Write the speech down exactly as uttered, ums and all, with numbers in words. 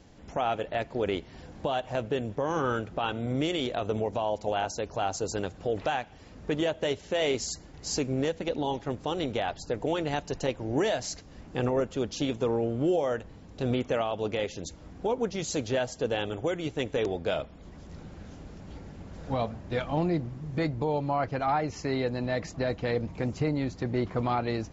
private equity, but have been burned by many of the more volatile asset classes and have pulled back, but yet they face significant long-term funding gaps. They're going to have to take risk in order to achieve the reward to meet their obligations. What would you suggest to them, and where do you think they will go? Well, the only big bull market I see in the next decade continues to be commodities.